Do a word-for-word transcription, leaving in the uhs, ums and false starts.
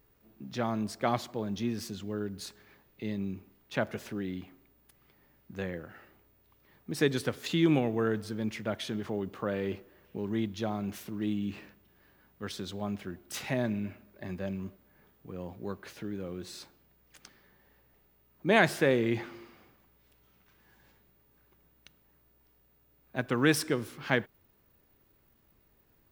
John's gospel and Jesus' words in chapter three there. Let me say just a few more words of introduction before we pray. We'll read John three, verses one through ten, and then we'll work through those. May I say, at the risk of hyper